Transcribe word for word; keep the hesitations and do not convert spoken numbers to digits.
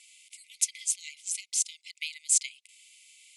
For once in his life, Sapstum had made a mistake.